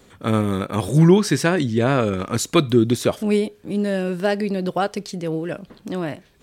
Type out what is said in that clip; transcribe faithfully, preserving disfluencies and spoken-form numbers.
un, un rouleau, c'est ça ? Il y a un spot de, de surf. Oui, une vague, une droite qui déroule. Ouais.